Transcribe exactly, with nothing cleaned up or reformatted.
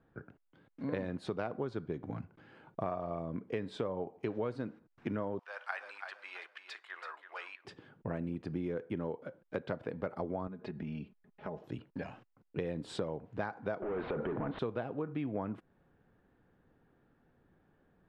Mm. And so that was a big one. Um, and so it wasn't, you know, that I need to be a particular weight or I need to be a, you know, a, a type of thing, but I wanted to be healthy. Yeah. And so that, that was a big one. So that would be one.